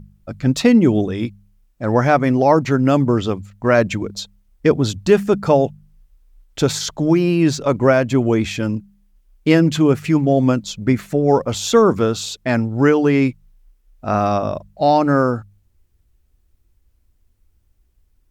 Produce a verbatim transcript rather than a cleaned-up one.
uh, continually, and we're having larger numbers of graduates, it was difficult to squeeze a graduation into a few moments before a service and really uh, honor